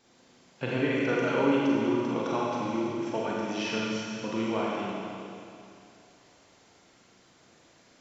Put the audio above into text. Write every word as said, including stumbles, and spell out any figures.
and having acted I owe it to you to account to you for my decisions for doing what I did